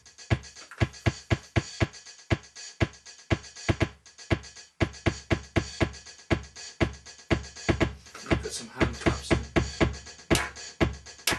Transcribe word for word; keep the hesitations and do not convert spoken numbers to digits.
Put some hand claps in.